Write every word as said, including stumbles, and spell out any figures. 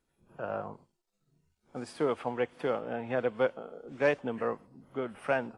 uh, and this tour from rektör, and he had a great number of good friends.